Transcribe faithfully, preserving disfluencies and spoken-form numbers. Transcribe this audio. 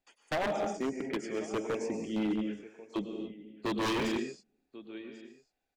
Ah, sim, porque se você conseguir tudo, tudo isso, tudo isso